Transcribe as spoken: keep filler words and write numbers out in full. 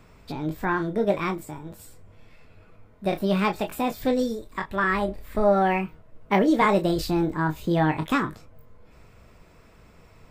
from Google AdSense that you have successfully applied for a revalidation of your account.